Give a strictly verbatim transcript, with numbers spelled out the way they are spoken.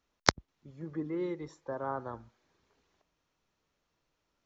юбилей рестораном